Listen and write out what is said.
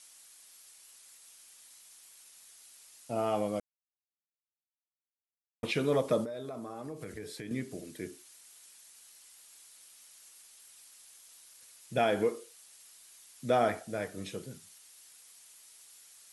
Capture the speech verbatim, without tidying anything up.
Ah, vabbè. Facendo la tabella a mano perché segno i punti. Dai, vu- dai, dai, comincia te.